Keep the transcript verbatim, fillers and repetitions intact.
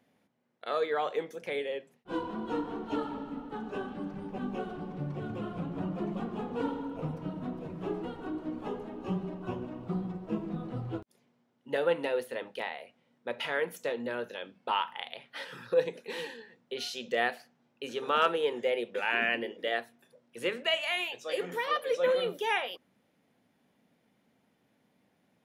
Oh, you're all implicated. No one knows that I'm gay. My parents don't know that I'm bi. Like, is she deaf? Is your mommy and daddy blind and deaf? Because if they ain't, like they probably like know you're gay.